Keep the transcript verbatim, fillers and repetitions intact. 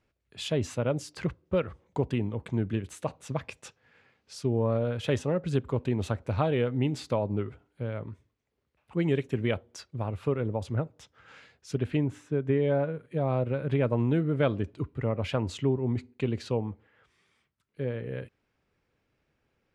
kejsarens trupper gått in och nu blivit statsvakt. Så kejsaren har i princip gått in och sagt det här är min stad nu. Eh, och ingen riktigt vet varför eller vad som hänt. Så det finns, det är redan nu väldigt upprörda känslor och mycket liksom eh,